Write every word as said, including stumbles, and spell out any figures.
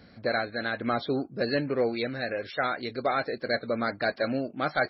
ደራዘና አድማሱ በዘንድሮው የመኸር እርሻ የግብአት እጥረት በማጋጠሙ ማሳ